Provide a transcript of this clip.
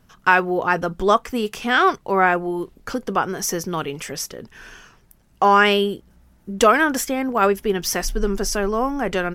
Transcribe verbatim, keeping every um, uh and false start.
I will either block the account or I will click the button that says not interested. I don't understand why we've been obsessed with them for so long. I don't